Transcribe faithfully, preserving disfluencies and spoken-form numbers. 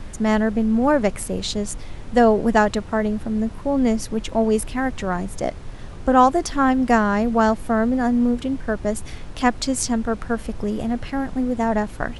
manner been more vexatious, though without departing from the coolness which always characterized it. But all the time Guy, while firm and unmoved in purpose, kept his temper perfectly and apparently without effort.